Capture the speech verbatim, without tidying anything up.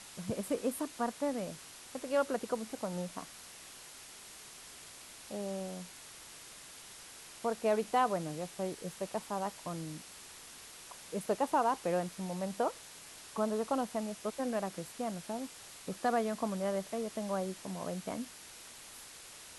ese- esa parte de, fíjate que yo lo platico mucho con mi hija, eh, porque ahorita, bueno, yo estoy, estoy casada con, estoy casada, pero en su momento, cuando yo conocí a mi esposo, él no era cristiano, ¿sabes? Estaba yo en comunidad de fe, yo tengo ahí como veinte años.